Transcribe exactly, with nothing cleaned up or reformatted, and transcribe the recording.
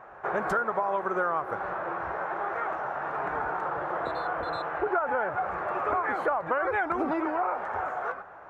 and turn the ball over to their offense. What y'all doing? Good shot, baby.